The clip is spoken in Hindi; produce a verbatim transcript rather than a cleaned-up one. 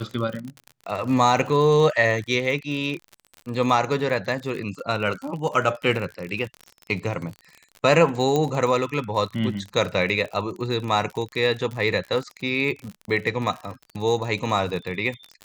उसके बारे में? अ, मार्को अ, ये है कि जो मार्को जो रहता है, जो इंस अ, लड़का वो अडॉप्टेड रहता है, ठीक है? एक घर में। पर वो घर वालों के लिए बहुत हुँ, कुछ हुँ। करता है, ठीक है? अब उस मार्को के जो भाई रहता है, उसकी बेटे को मा अ, वो भाई को मार देता है, ठीक है?